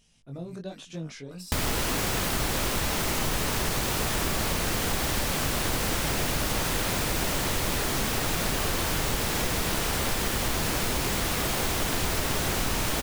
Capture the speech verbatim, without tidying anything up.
Among the Dutch gentry,